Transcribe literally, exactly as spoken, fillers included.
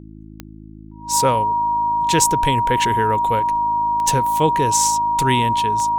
So, just to paint a picture here real quick, to focus three inches,